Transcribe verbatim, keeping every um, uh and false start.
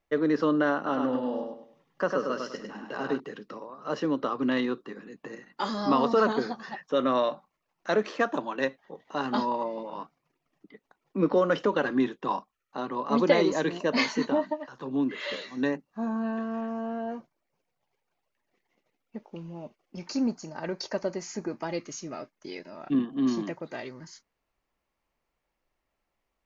逆にそんな、あの、傘さしてなんて歩いてると足元危ないよって言われて、あまあおそらく、その、歩き方もね、あの、向こうの人から見ると、あの、危ない歩き方をしてたんだと思うんですけどもね。は結構もう、雪道の歩き方ですぐバレてしまうっていうのは聞いたことあります。